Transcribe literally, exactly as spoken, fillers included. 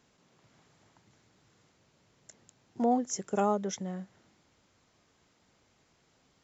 мультик радужная